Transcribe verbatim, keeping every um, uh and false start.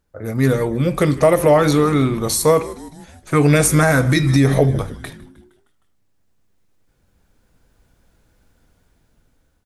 جميلة أوي. وممكن تعرف لو عايز يقول الجسار، في أغنية اسمها بدي حبك.